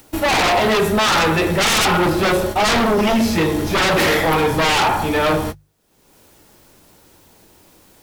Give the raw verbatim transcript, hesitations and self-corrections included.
thought in his mind that God was just unleashing judgment on his life, you know?